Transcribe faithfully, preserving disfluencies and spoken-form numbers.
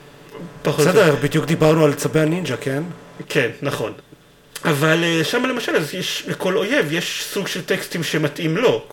בסדר, בדיוק דיברנו על צבי הנינג'ה, כן? כן, נכון. אבל שם למשל, יש, לכל אויב יש סוג של טקסטים שמתאים לו.